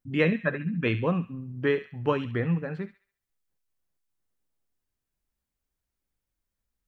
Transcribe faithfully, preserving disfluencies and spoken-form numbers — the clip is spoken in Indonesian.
Dia ini tadinya boyband, be- boy band bukan sih?